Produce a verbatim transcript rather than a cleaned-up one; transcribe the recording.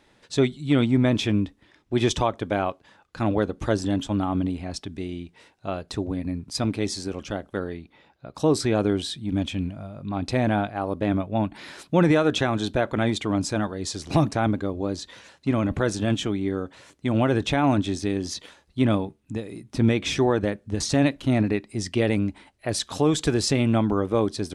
So, you know, you mentioned, we just talked about kind of where the presidential nominee has to be uh, to win. In some cases, it'll track very uh, closely. Others, you mentioned uh, Montana, Alabama, it won't. One of the other challenges back when I used to run Senate races a long time ago was, you know, in a presidential year, you know, one of the challenges is, you know, the, to make sure that the Senate candidate is getting as close to the same number of votes as the